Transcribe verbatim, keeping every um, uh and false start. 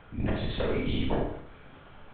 necessary evil.